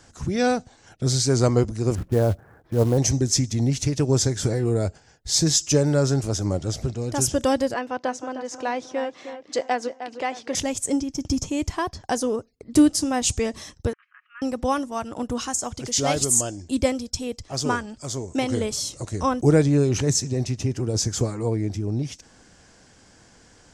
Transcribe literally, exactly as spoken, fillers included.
Queer, das ist der Sammelbegriff, der sich auf Menschen bezieht, die nicht heterosexuell oder cisgender sind, was immer das bedeutet. Das bedeutet einfach, dass man das gleiche, also die gleiche Geschlechtsidentität hat. Also du zum Beispiel bist geboren worden und du hast auch die Geschlechtsidentität Mann, Mann ach so, okay, männlich. Okay. Und oder die Geschlechtsidentität oder Sexualorientierung nicht.